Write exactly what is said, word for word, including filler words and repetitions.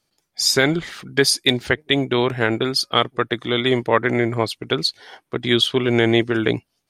Self-disinfecting door handles are particularly important in hospitals, but useful in any building.